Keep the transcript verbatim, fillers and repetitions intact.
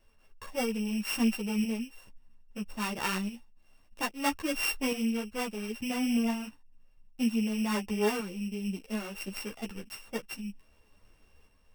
"According and sensible nymph," replied I, "that luckless swain your brother is no more, and you may now glory in being the heiress of Sir Edward's fortune."